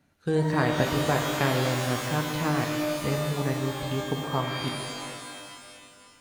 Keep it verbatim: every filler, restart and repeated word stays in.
เครือข่ายปฏิบัติการแรงงานข้ามชาติและมูลนิธิคุ้มครองสิทธิ